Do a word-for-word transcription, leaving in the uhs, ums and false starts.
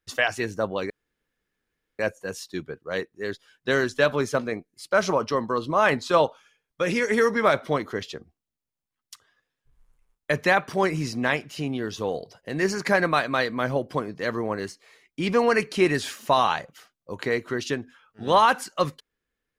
as fast as he has a double leg. That's that's stupid, right? There's there's definitely something special about Jordan Burroughs' mind. So, but here here would be my point, Christian. At that point, he's nineteen years old, and this is kind of my my my whole point with everyone is even when a kid is five, okay, Christian, mm-hmm. lots of